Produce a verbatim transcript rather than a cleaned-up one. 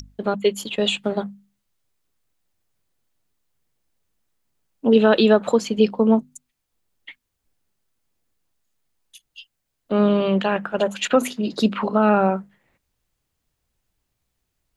dans cette situation-là. Il va, il va procéder comment? Hum, d'accord, d'accord. Tu penses qu'il qu'il pourra...